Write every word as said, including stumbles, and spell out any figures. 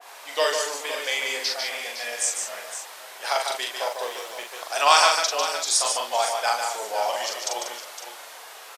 You go through a bit of media training and then it's, you know, you have to be proper a little bit. And I haven't talked to someone like that for a while. I'm usually talking